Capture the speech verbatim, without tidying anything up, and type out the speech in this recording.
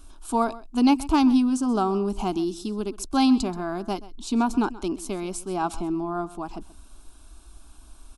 For the next time he was alone with Hetty, he would explain to her that she must not think seriously of him or of what had